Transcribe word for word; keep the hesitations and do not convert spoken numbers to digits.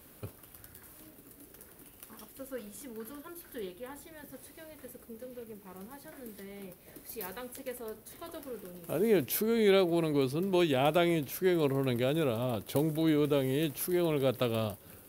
앞서서 이십오 조 삼십 조 얘기하시면서 추경에 대해서 긍정적인 발언 하셨는데 혹시 야당 측에서 추가적으로 논의? 아니, 추경이라고 하는 것은 뭐 야당이 추경을 하는 게 아니라 정부 여당이 추경을 갖다가